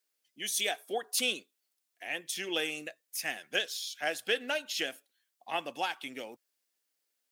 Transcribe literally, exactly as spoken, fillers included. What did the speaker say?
U C F fourteen and Tulane ten. This has been Night Shift on the Black and Gold.